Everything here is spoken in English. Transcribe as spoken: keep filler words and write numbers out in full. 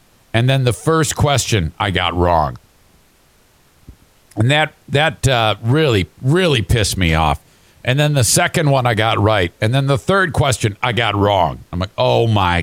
And then the first question I got wrong. And that that uh, really, really pissed me off. And then the second one I got right. And then the third question I got wrong. I'm like, oh, my